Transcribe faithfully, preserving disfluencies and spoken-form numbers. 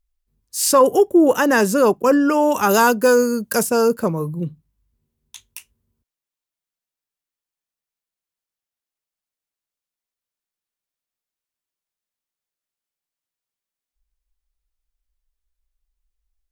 Sau uku ana zira ƙwallo a ragar ƙasar Kamaru.